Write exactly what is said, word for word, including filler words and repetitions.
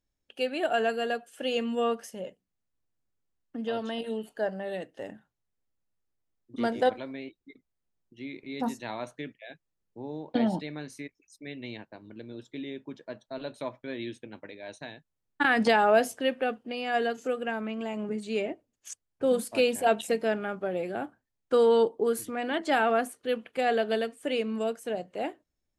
के भी अलग अलग फ्रेमवर्क्स है जो हमें अच्छा। यूज करने रहते हैं। जी जी, मतलब मतलब मैं जी, ये जो जावास्क्रिप्ट है वो हम्म, H T M L C S S में नहीं आता, मतलब मैं उसके लिए कुछ अच- अलग सॉफ्टवेयर यूज करना पड़ेगा, ऐसा है? हाँ, जावास्क्रिप्ट अपनी अलग प्रोग्रामिंग लैंग्वेज ही है, तो उसके अच्छा हिसाब से करना पड़ेगा। तो जी। उसमें ना जावास्क्रिप्ट के अलग अलग फ्रेमवर्क्स रहते हैं।